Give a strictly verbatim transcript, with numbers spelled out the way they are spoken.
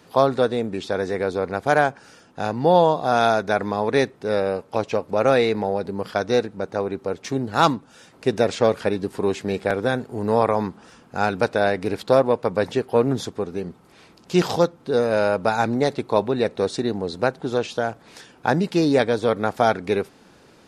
قول دادیم بیشتر از یک هزار نفره. ما در مورد قاچاقبرای مواد مخدر به طور پرچون هم که در شهر خرید و فروش میکردن اونا را البته گرفتار و به بنچه قانون سپردیم که خود به امنیت کابل یک تاثیر مثبت گذاشته. امی که یک هزار نفر گرفت